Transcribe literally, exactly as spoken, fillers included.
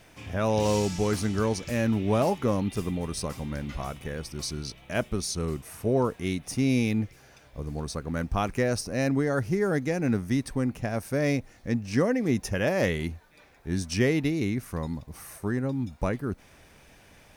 Hello, boys and girls, and welcome to the Motorcycle Men Podcast. This is episode four eighteen of the Motorcycle Men Podcast, and we are here again in a V-Twin Cafe, and joining me today is J D from Freedom Biker.